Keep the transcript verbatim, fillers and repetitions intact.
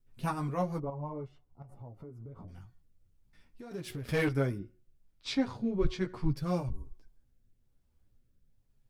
که همراه باهاش از حافظ بخونم. یادش به خیر دایی، چه خوب و چه کوتاه بود.